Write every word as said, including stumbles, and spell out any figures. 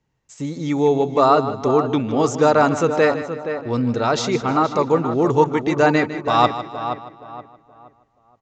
CEO ಒಬ್ಬ ದೊಡ್ಡ ಮೋಸ್ಗಾರ ಅನ್ಸತ್ತೆ. ಒಂದ್ ರಾಶಿ ಹಣ ತಗೊಂಡ್ ಓಡ್ ಹೋಗ್ಬಿಟ್ಟಿದ್ದಾನೆ ಪಾಪ್.